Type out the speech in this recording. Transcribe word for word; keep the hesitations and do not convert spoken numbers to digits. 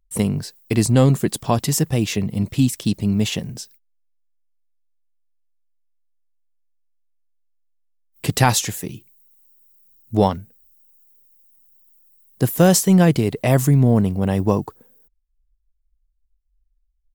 things, it is known for its participation in peacekeeping missions. Catastrophe. one. The first thing I did every morning when I woke